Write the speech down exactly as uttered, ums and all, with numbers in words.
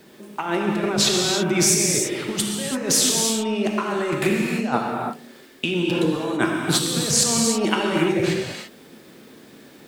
A Internacional dice, ustedes son mi alegría y mi corona. Ustedes son mi alegría.